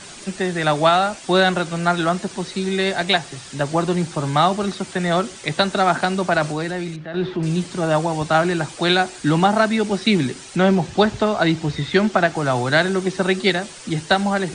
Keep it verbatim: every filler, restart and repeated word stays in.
de la UADA puedan retornar lo antes posible a clases. De acuerdo a lo informado por el sostenedor, están trabajando para poder habilitar el suministro de agua potable en la escuela lo más rápido posible. Nos hemos puesto a disposición para colaborar en lo que se requiera y estamos al